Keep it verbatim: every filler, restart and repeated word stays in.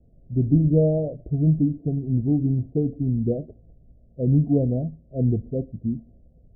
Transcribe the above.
The bizarre presentation involving thirteen ducks, an iguana, and a platypus